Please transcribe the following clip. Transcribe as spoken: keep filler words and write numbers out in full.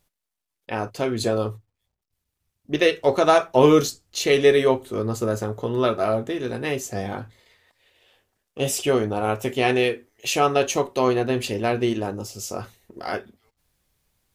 Ya tabii canım. Bir de o kadar ağır şeyleri yoktu. Nasıl desem, konuları da ağır değil de neyse ya. Eski oyunlar artık, yani şu anda çok da oynadığım şeyler değiller nasılsa.